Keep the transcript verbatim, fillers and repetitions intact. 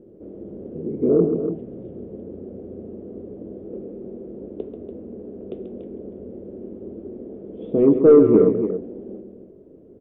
There we go. Same thing here.